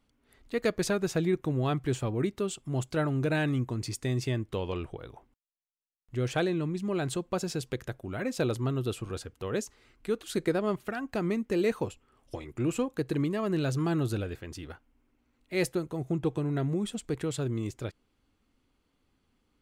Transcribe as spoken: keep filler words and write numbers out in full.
ya que a pesar de salir como amplios favoritos, mostraron gran inconsistencia en todo el juego. Josh Allen lo mismo lanzó pases espectaculares a las manos de sus receptores que otros que quedaban francamente lejos, o incluso que terminaban en las manos de la defensiva. Esto en conjunto con una muy sospechosa administración